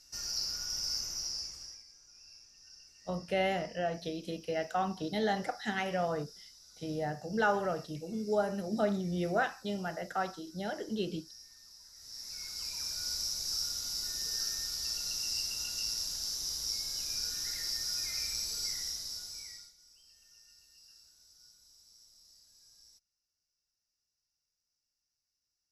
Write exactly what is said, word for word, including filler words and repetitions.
Ok, rồi chị thì kìa con chị nó lên cấp hai rồi thì à, cũng lâu rồi chị cũng quên cũng hơi nhiều nhiều á, nhưng mà để coi chị nhớ được cái gì thì